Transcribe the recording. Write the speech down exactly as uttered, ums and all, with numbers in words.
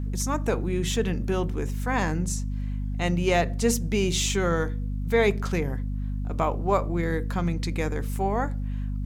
it's not that we shouldn't build with friends, and yet just be sure, very clear about what we're coming together for,